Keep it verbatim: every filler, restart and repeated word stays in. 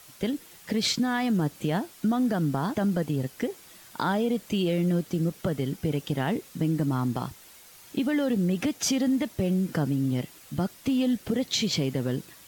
கிருஷ்ணாய மத்யா மங்கம்பா தம்பதியருக்கு ஆயிரத்தி எழுநூற்றி முப்பதில் பிறக்கிறாள் வெங்கமாம்பா. இவள் ஒரு மிகச்சிறந்த பெண் கவிஞர், பக்தியில் புரட்சி செய்தவள்,